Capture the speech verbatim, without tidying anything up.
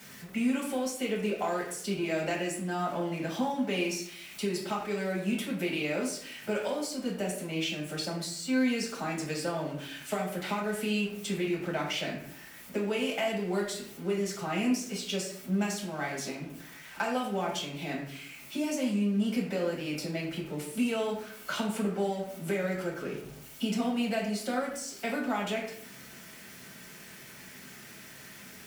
beautiful state-of-the-art studio that is not only the home base to his popular YouTube videos, but also the destination for some serious clients of his own, from photography to video production. The way Ed works with his clients is just mesmerizing. I love watching him. He has a unique ability to make people feel comfortable very quickly. He told me that he starts every project